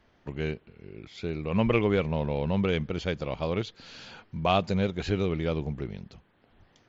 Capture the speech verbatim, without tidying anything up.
porque eh, se lo nombre el gobierno o lo nombre empresa y trabajadores, va a tener que ser de obligado cumplimiento.